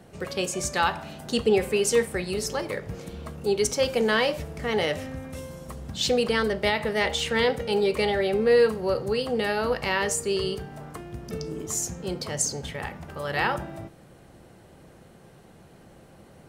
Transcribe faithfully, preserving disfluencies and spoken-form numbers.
Bertese stock, keep in your freezer for use later. You just take a knife, kind of shimmy down the back of that shrimp, and you're going to remove what we know as the yes, intestine tract. Pull it out.